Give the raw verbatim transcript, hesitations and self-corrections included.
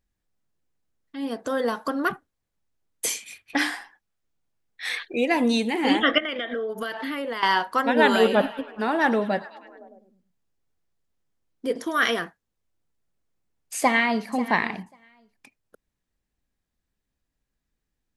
Hay là tôi là con mắt? Ý là nhìn á Ý là hả? cái này là đồ vật hay là Nó con là đồ người vật, hay là nó là đồ vật. điện thoại à? Sai, không phải.